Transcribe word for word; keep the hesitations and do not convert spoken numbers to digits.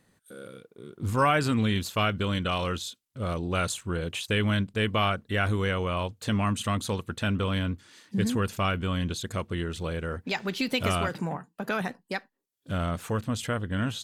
uh, Verizon leaves five billion dollars uh, less rich. They went, they bought Yahoo A O L. Tim Armstrong sold it for ten billion dollars. Mm-hmm. It's worth five billion dollars just a couple years later. Yeah, which you think is uh, worth more, but go ahead. Yep. Uh, fourth most trafficked internet